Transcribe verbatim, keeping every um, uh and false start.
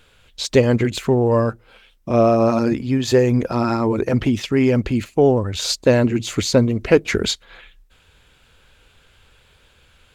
standards for uh, using uh, what, M P three, M P four, standards for sending pictures.